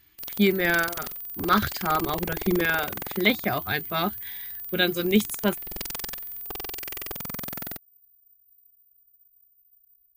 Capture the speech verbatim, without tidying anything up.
viel mehr Macht haben auch oder viel mehr Fläche auch einfach, wo dann so nichts passiert.